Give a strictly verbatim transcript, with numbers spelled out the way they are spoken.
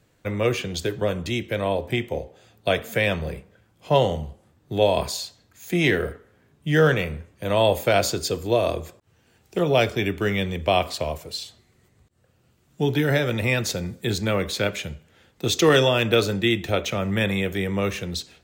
Emotions that run deep in all people, like family, home, loss, fear, yearning, and all facets of love, they're likely to bring in the box office. Well, Dear Evan Hansen is no exception. The storyline does indeed touch on many of the emotions